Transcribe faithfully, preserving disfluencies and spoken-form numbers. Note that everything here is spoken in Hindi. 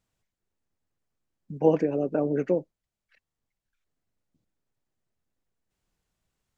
बहुत याद आता है मुझे तो।